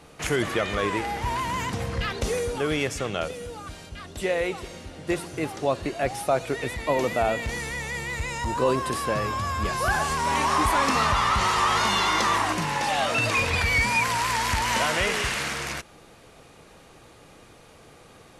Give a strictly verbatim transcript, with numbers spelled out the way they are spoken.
Truth, young lady. Louis, yes or no? Jade, this is what the X Factor is all about. I'm going to say yes. Thank you so much. Danny?